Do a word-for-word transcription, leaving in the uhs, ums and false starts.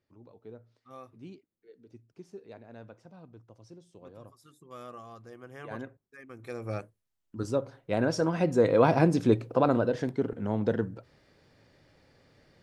قلوب أو كده، آه. دي بتتكسر يعني أنا باكسبها بالتفاصيل الصغيرة. بتفاصيل صغيرة آه، دايمًا هي الماتشات يعني دايمًا كده فعلًا. بالضبط، يعني مثلًا واحد زي وا هانز فليك طبعًا أنا ما اقدرش أنكر إن هو مدرب